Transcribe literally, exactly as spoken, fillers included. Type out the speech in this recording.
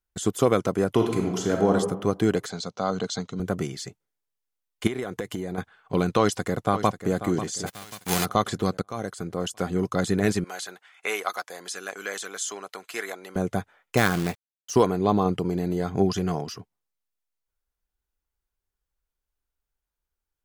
soveltavia tutkimuksia vuodesta tuhatyhdeksänsataayhdeksänkymmentäviisi. Kirjan tekijänä olen toista kertaa pappia kyydissä. Vuonna kaksituhattakahdeksantoista julkaisin ensimmäisen ei-akateemiselle yleisölle suunnatun kirjan nimeltä Käänne, Suomen lamaantuminen ja uusi nousu.